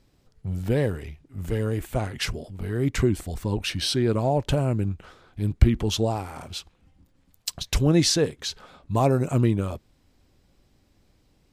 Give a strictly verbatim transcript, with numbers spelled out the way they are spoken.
Very, very factual, very truthful, folks. You see it all the time in, in people's lives. twenty-six, modern, I mean, uh,